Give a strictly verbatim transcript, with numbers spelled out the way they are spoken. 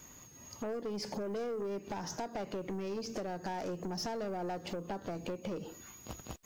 और इस खोले हुए पास्ता पैकेट में इस तरह का एक मसाले वाला छोटा पैकेट है।